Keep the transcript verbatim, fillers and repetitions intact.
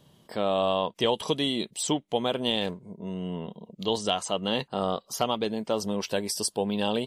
tie odchody sú pomerne mm, dosť zásadné. Sama Beneta sme už takisto spomínali.